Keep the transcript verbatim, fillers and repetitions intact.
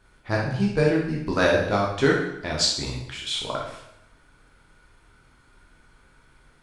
"Hadn't he better be bled, doctor?" asked the anxious wife.